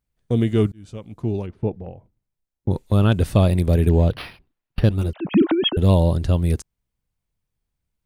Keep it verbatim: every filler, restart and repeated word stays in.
let me go do something cool like football. Well, and I defy anybody to watch ten minutes at all and tell me it's